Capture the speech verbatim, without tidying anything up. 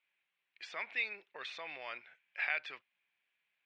something or someone had to